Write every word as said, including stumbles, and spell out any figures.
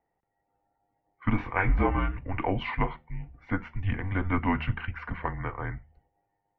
Für das Einsammeln und Ausschlachten setzten die Engländer deutsche Kriegsgefangene ein.